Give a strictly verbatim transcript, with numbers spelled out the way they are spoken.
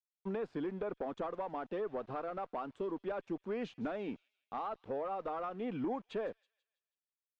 તમને સિલિન્ડર પહોંચાડવા માટે વધારાના પાંચસો રૂપિયા ચૂકવીશ નહીં. આ થોડા દાડાની લૂંટ છે.